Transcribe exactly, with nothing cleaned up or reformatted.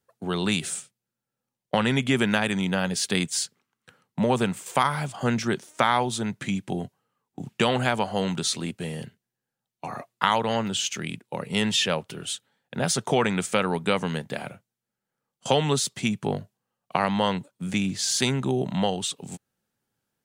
relief. On any given night in the United States, more than five hundred thousand people who don't have a home to sleep in are out on the street or in shelters, and that's according to federal government data. Homeless people are among the single most